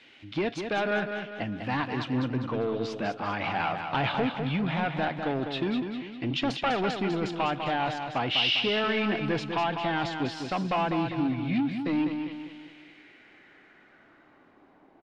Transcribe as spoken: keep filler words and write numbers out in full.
gets better, and that is one of the goals that I have. I hope you have that goal too, and just by listening to this podcast, by sharing this podcast with somebody who you think